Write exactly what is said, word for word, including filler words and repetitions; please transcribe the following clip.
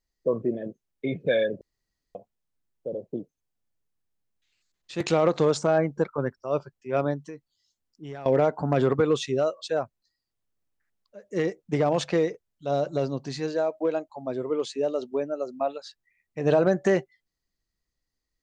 continente y ser, pero sí. Sí, claro, todo está interconectado efectivamente y ahora con mayor velocidad, o sea, eh, digamos que la- las noticias ya vuelan con mayor velocidad, las buenas, las malas. Generalmente